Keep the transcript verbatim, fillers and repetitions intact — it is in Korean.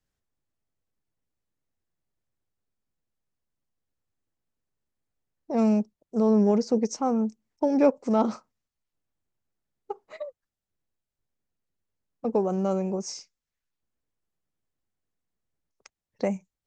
그냥 너는 머릿속이 참 텅비었구나 하고 만나는 거지. 그래.